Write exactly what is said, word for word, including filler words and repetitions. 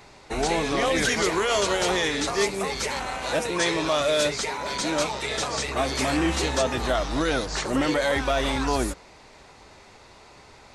We only keep it real around here, you dig me? That's the name of my, uh, you know, my, my new shit about to drop. Real. Remember, everybody ain't loyal.